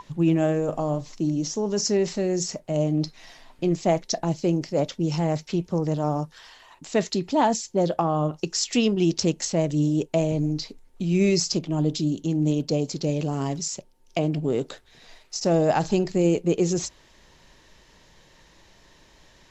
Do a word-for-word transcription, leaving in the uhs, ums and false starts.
We know of the Silver Surfers, and in fact, I think that we have people that are fifty plus that are extremely tech savvy and use technology in their day-to-day lives and work. So I think there there is a